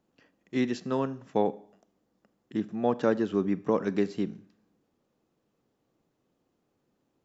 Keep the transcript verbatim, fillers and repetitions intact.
it is known for if more charges will be brought against him